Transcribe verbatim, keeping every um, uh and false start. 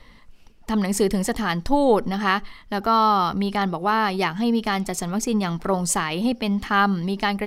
ทำหนังสือถึงสถานทูตนะคะแล้วก็มีการบอกว่าอยากให้มีการจัดสรรวัคซีนอย่างโปร่งใสให้เป็นธรรมมีการก